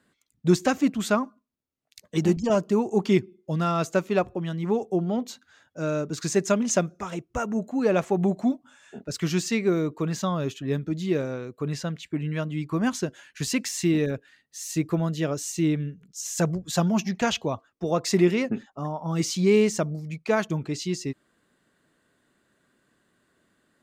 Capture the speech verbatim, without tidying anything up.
de staffer tout ça et de dire à Théo, ok, on a staffé la première niveau, on monte, euh, parce que sept cent mille, ça me paraît pas beaucoup et à la fois beaucoup, parce que je sais que connaissant, je te l'ai un peu dit, euh, connaissant un petit peu l'univers du e-commerce, je sais que c'est, c'est comment dire, c'est, ça, ça mange du cash, quoi. Pour accélérer en, en S I A, ça bouffe du cash, donc S I A, c'est